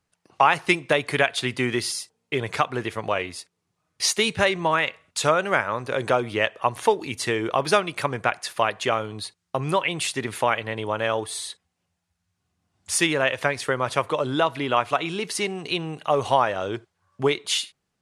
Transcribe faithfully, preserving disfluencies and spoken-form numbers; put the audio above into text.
I think they could actually do this in a couple of different ways. Stipe might turn around and go, yep, I'm forty-two. I was only coming back to fight Jones. I'm not interested in fighting anyone else. See you later. Thanks very much. I've got a lovely life. Like, he lives in, in Ohio, which